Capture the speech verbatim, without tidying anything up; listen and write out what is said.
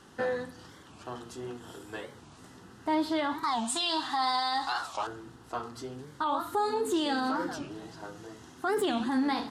嗯，房间很美，但是环境很环房间哦，风景风景很美，风景很美。